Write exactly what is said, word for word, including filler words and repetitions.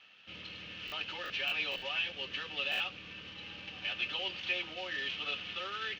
On court, Johnny O'Brien will dribble it out. And the Golden State Warriors for the third